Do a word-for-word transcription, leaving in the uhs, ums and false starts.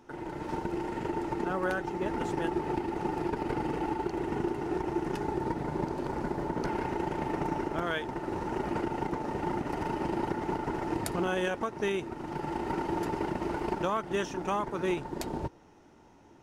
Now we're actually getting the spin. Alright. When I uh, put the dog dish on top of the